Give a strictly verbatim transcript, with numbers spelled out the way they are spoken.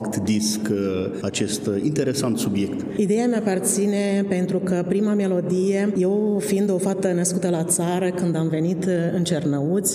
disc acest interesant subiect? Ideea mea aparține pentru că prima melodie, eu fiind o fată născută la țară, când am venit în Cernăuți,